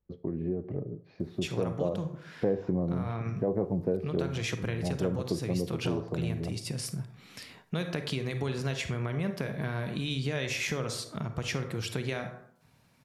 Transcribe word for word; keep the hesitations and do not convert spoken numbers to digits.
por dia para se sustentar работу, pessimamente, que é o que acontece. Ну, также еще приоритет работы зависит от жалоб клиента, естественно. Но это такие наиболее значимые моменты. И я еще раз подчеркиваю, что я